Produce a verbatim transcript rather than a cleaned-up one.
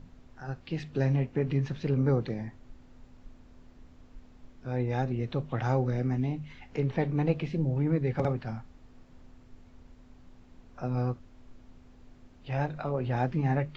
अ, किस प्लेनेट पे दिन सबसे लंबे होते हैं? अ, यार ये तो पढ़ा हुआ है मैंने. इनफैक्ट मैंने किसी मूवी में देखा भी था. अ, यार अब याद नहीं आ रहा.